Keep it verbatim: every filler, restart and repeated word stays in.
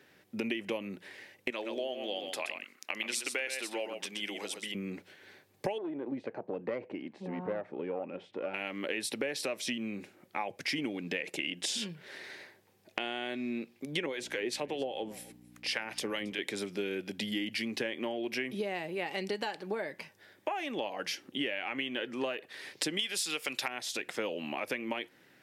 than they've done in a long, long time. I mean, this is the best that Robert De Niro has been probably in at least a couple of decades, to yeah. be perfectly honest. Um, it's the best I've seen Al Pacino in decades. Mm. And, you know, it's it's had a lot of chat around it because of the, the de-aging technology. Yeah, yeah. And did that work? By and large, yeah. I mean, like, to me, this is a fantastic film. I think my